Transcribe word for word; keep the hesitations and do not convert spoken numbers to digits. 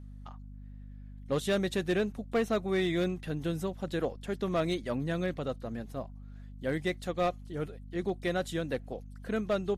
러시아 매체들은 폭발 사고에 이은 변전소 화재로 철도망이 영향을 받았다면서 열객처가 일곱 개나 지연됐고 크림반도